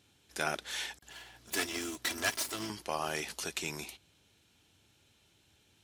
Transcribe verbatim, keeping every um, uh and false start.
that. Then you connect them by clicking